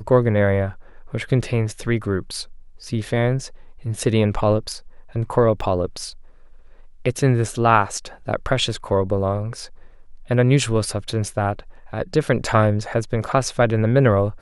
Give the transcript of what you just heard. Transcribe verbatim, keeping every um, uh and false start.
Gorgon area, which contains three groups: sea ferns, Insidian polyps, and coral polyps. It's in this last that precious coral belongs, an unusual substance that, at different times, has been classified in the mineral